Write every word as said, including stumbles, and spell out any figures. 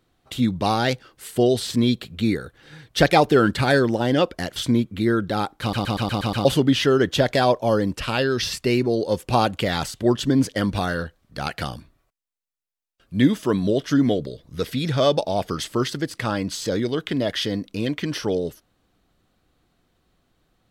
you buy full Sneak gear. Check out their entire lineup at sneak gear dot com. Also be sure to check out our entire stable of podcasts, sportsmans empire dot com. New from Moultrie Mobile, the Feed Hub offers first-of-its-kind cellular connection and control